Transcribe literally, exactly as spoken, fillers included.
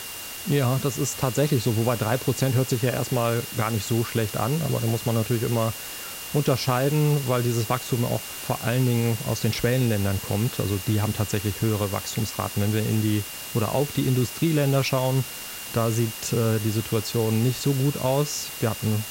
Ja, das ist tatsächlich so. Wobei drei Prozent hört sich ja erstmal gar nicht so schlecht an. Aber da muss man natürlich immer unterscheiden, weil dieses Wachstum auch vor allen Dingen aus den Schwellenländern kommt. Also die haben tatsächlich höhere Wachstumsraten. Wenn wir in die oder auf die Industrieländer schauen, da sieht äh, die Situation nicht so gut aus. Wir hatten